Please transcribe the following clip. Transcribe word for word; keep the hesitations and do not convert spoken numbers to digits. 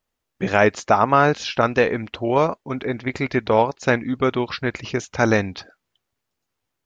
Bereits damals stand er im Tor und entwickelte dort sein überdurchschnittliches Talent.